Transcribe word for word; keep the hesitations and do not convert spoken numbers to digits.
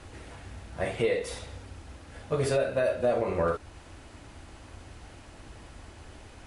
I hit. Okay, so that, that, that one worked.